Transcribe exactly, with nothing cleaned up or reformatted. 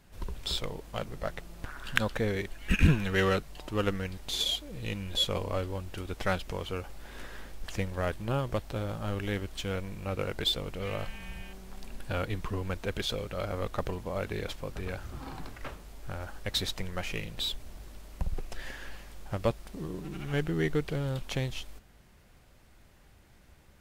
so I'll be back. Okay, we were twelve minutes in, so I won't do the transposer thing right now, but uh, I will leave it to another episode or uh, uh, improvement episode. I have a couple of ideas for the uh, uh, existing machines. Uh, but uh, maybe we could uh, change